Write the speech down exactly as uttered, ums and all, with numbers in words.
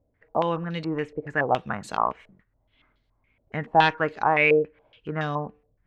oh, I'm going to do this because I love myself. In fact, like I, you know,